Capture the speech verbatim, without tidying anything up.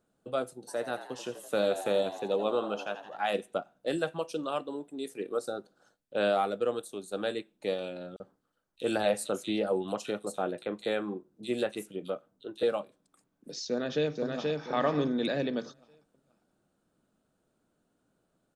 بقى انت ساعتها هتخش في في في دوامه مش هتبقى عارف بقى الا في ماتش النهارده ممكن يفرق مثلا آه، على بيراميدز والزمالك آه، ايه اللي هيحصل فيه او الماتش يخلص على كام كام دي اللي هتفرق بقى. انت ايه رايك؟ بس انا شايف انا شايف حرام ان الاهلي ما